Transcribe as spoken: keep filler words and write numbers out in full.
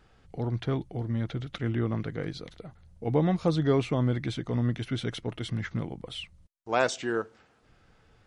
ორი წუთი ორი ტრილიონამდე გაიზარდა. ობამამ ხაზი გაუსვა ამერიკის ეკონომიკისთვის ექსპორტის მნიშვნელობას. Last year